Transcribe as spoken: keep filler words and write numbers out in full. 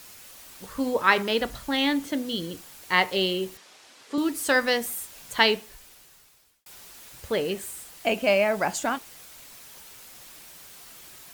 who I made a plan to meet at a food service type place. A K A a restaurant?